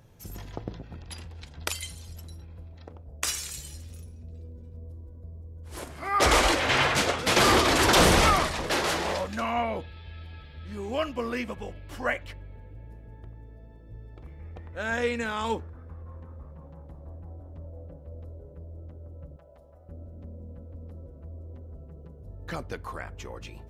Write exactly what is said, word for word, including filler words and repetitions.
Oh no! You unbelievable prick! Hey now! Cut the crap, Georgie.